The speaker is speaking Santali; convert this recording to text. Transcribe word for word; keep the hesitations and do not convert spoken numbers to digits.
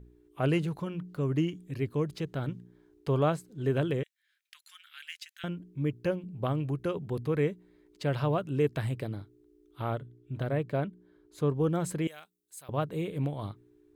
ᱟᱞᱮ ᱡᱚᱠᱷᱚᱱ ᱠᱟᱹᱣᱰᱤ ᱨᱮᱠᱚᱨᱰ ᱪᱮᱛᱟᱱ ᱛᱚᱞᱟᱥ ᱞᱮᱫᱟᱞᱮ ᱛᱚᱠᱷᱚᱱ ᱟᱞᱮ ᱪᱮᱛᱟᱱ ᱢᱤᱫᱴᱟᱝ ᱵᱟᱝ ᱵᱩᱴᱟᱹ ᱵᱚᱛᱚᱨᱮ ᱪᱟᱲᱦᱟᱣᱟᱫ ᱞᱮ ᱛᱟᱦᱮᱸ ᱠᱟᱱᱟ ᱟᱨ ᱫᱟᱨᱟᱭᱠᱟᱱ ᱥᱚᱨᱵᱚᱱᱟᱥ ᱨᱮᱭᱟᱜ ᱥᱟᱵᱟᱫ ᱮ ᱮᱢᱚᱜᱼᱟ ᱾